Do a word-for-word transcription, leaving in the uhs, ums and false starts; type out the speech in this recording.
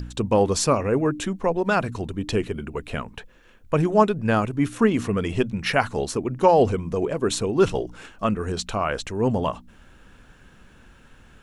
to Baldassare were too problematical to be taken into account, but he wanted now to be free from any hidden shackles that would gall him, though ever so little, under his ties to Romola.